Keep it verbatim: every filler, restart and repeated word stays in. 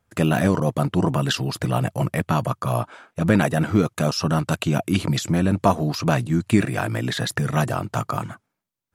kellä Euroopan turvallisuustilanne on epävakaa ja Venäjän hyökkäyssodan takia ihmismielen pahuus väijyy kirjaimellisesti rajan takana.